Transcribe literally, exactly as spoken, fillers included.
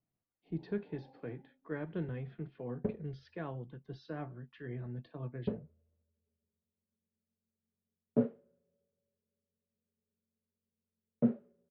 He took his plate, grabbed a knife and fork, and scowled at the savagery on the television.